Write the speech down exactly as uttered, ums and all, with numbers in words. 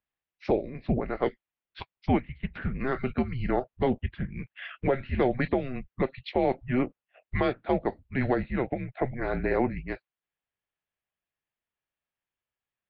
สองส่วนนะครับส่วนที่คิดถึงอ่ะมันก็มีเนาะเราคิดถึงวันที่เราไม่ต้องรับผิดชอบเยอะมากเท่ากับในวัยที่เราต้องทำงานแล้วอะไรเงี้ย